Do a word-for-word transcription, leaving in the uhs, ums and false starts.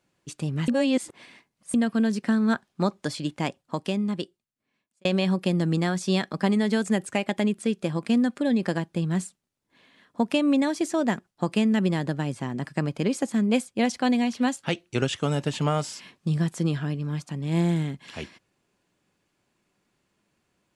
しています。ブイエス 次のこの時間はもっと知りたい保険ナビ。生命保険の見直しやお金の上手な使い方について保険のプロに伺っています。保険見直し相談、保険ナビのアドバイザー中亀照久さんです。よろしくお願いします。はい、よろしくお願いいたします。にがつに入りましたね。はい。